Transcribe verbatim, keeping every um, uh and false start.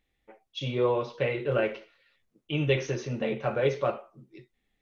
geospace, like indexes in database, but it,